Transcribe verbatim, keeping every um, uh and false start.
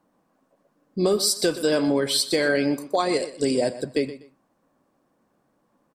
Most of them were staring quietly at the big